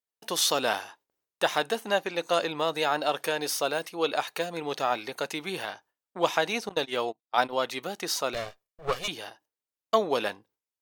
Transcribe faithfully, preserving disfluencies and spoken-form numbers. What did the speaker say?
الصلاة. تحدثنا في اللقاء الماضي عن أركان الصلاة والأحكام المتعلقة بها، وحديثنا اليوم عن واجبات الصلاة، وهي: أولا،